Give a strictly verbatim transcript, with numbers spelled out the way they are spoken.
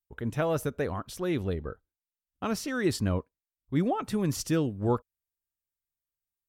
who can tell us that they aren't slave labor. On a serious note, we want to instill work